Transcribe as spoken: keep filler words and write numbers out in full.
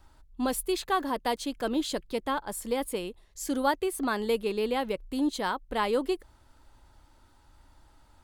मस्तिष्काघाताची कमी शक्यता असल्याचे सुरुवातीस मानले गेलेल्या व्यक्तींच्या प्रायोगिक